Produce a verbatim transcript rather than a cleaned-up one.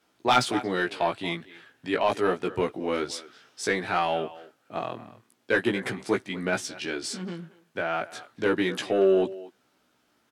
last week when we were talking, the author of the book was saying how um, they're getting conflicting messages, mm-hmm. that they're being told